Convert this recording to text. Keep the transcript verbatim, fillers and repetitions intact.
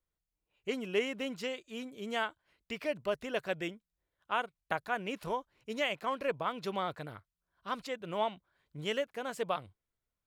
ᱤᱧ ᱞᱟᱹᱭ ᱮᱫᱟᱧ ᱡᱮ ᱤᱧ ᱤᱧᱟᱜ ᱴᱤᱠᱤᱴ ᱵᱟᱹᱛᱤᱞ ᱟᱠᱟᱫᱟᱧ ᱟᱨ ᱴᱟᱠᱟ ᱱᱤᱛᱦᱚᱸ ᱤᱧᱟᱜ ᱮᱠᱟᱣᱩᱱᱴ ᱨᱮ ᱵᱟᱝ ᱡᱚᱢᱟ ᱟᱠᱟᱱᱟ ᱾ ᱟᱢ ᱪᱮᱫ ᱱᱚᱣᱟᱢ ᱧᱮᱞᱮᱫ ᱠᱟᱱᱟ ᱥᱮ ᱵᱟᱝ ?